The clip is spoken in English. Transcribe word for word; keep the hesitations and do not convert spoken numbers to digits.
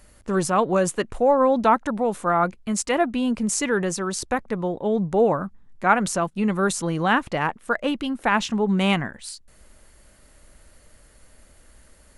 The result was that poor old Doctor Bullfrog, instead of being considered as a respectable old boar, got himself universally laughed at for aping fashionable manners.